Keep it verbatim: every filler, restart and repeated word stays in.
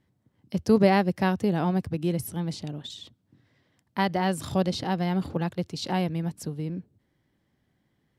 את ט"ו באב הכרתי לעומק בגיל עשרים ושלוש. עד אז חודש אב היה מחולק לתשעה ימים עצובים.